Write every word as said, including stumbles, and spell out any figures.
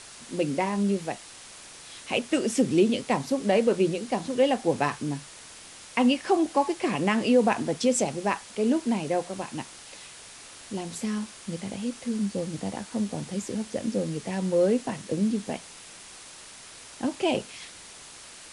mình đang như vậy. Hãy tự xử lý những cảm xúc đấy, bởi vì những cảm xúc đấy là của bạn mà. Anh ấy không có cái khả năng yêu bạn và chia sẻ với bạn cái lúc này đâu các bạn ạ. Làm sao? Người ta đã hết thương rồi, người ta đã không còn thấy sự hấp dẫn rồi, người ta mới phản ứng như vậy. Ok.